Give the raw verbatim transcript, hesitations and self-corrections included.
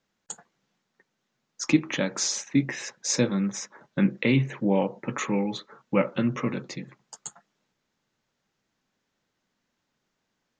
"Skipjack"'s sixth, seventh, and eighth war patrols were unproductive.